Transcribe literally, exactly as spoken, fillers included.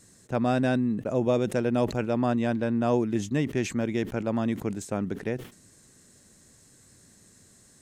تەمانەن ئەو بابەتە لە ناو پەرلەمانیان لە ناو لجنەی پێشمەرگەی پەرلەمانی کوردستان بکرێت؟